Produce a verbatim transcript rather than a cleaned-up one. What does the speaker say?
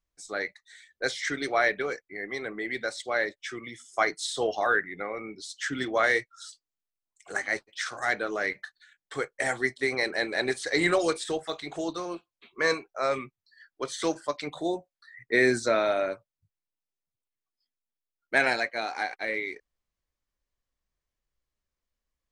It's like, that's truly why I do it. You know what I mean? And maybe that's why I truly fight so hard, you know, and it's truly why, like, I try to, like, put everything, and, and, and it's, and you know what's so fucking cool, though, man? Um, what's so fucking cool is, uh, man, I, like, uh, I, I,